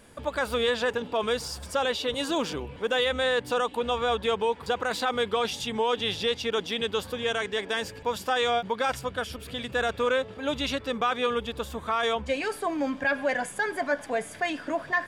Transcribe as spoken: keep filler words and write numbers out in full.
To pokazuje, że ten pomysł wcale się nie zużył. Wydajemy co roku nowy audiobook, zapraszamy gości, młodzież, dzieci, rodziny do Studia Radia Gdańsk. Powstaje bogactwo kaszubskiej literatury. Ludzie się tym bawią, ludzie to słuchają. Gdzie Jusum mum prawuje rozsądzywać o swoich ruchnach,